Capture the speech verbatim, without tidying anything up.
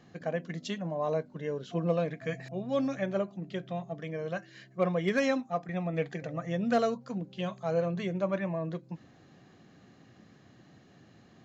கடைப்பிடிச்சு நம்ம வாழக்கூடிய ஒரு சூழ்நிலை இருக்கு. ஒவ்வொன்றும் எந்த அளவுக்கு முக்கியத்துவம் அப்படிங்கிறதுல இப்போ நம்ம இதயம் அப்படின்னு நம்ம வந்து எடுத்துக்கிட்டோம்னா எந்த அளவுக்கு முக்கியம், அதை வந்து எந்த மாதிரி நம்ம வந்து